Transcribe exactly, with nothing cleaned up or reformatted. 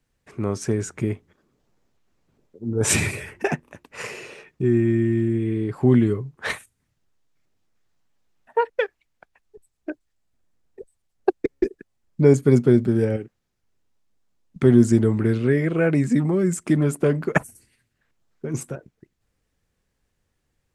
No sé, es que, no sé. Eh, Julio. No, espera, espera, espera. A ver. Pero ese nombre es re rarísimo, es que no es tan co- constante.